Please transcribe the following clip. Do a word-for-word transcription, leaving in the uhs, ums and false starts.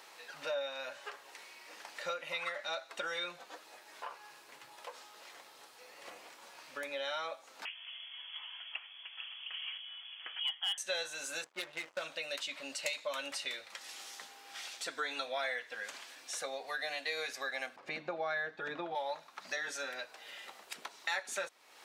the coat hanger up through, bring it out. What this does is this gives you something that you can tape onto to bring the wire through. So what we're going to do is we're going to feed the wire through the wall. There's a access